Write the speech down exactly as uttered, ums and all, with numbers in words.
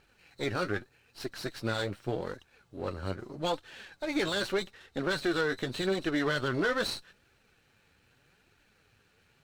eight hundred, six six nine, four one hundred. Walt, again, last week, investors are continuing to be rather nervous